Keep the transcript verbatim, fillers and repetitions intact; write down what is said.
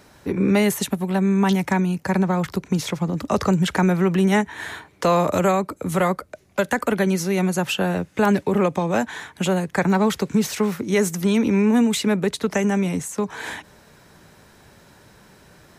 My jesteśmy w ogóle maniakami Karnawału Sztuk Mistrzów, od, odkąd mieszkamy w Lublinie. To rok w rok tak organizujemy zawsze plany urlopowe, że Karnawał Sztuk Mistrzów jest w nim i my musimy być tutaj na miejscu.